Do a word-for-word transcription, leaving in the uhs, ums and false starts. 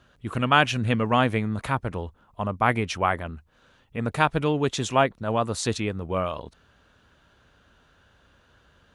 You can imagine him arriving in the capital on a baggage wagon, in the capital which is like no other city in the world.